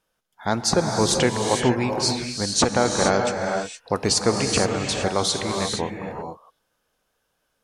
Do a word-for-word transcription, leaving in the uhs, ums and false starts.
Hansen hosted Autoweek's Vinsetta Garage for Discovery Channel's Velocity Network.